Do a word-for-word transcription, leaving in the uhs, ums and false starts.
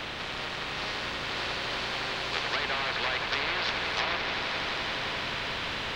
Radars like these